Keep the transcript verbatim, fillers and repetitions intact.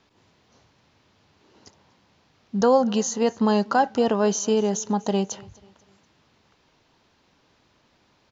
долгий свет маяка первая серия смотреть